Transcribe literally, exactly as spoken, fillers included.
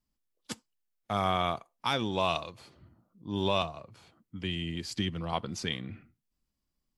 Uh, I love, love the Stephen Robin scene.